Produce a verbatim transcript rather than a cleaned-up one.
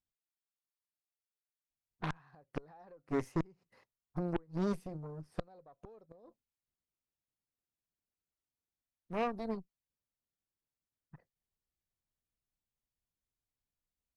Ah, claro que sí. Buenísimos. Son al vapor, ¿no? No, dime.